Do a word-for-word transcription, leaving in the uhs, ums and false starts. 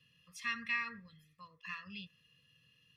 參加緩步跑練